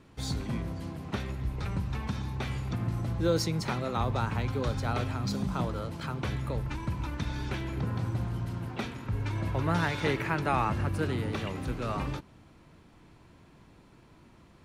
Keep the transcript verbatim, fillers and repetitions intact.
食欲。热心肠的老板还给我加了汤，生怕我的汤不够。我们还可以看到啊，它这里也有这个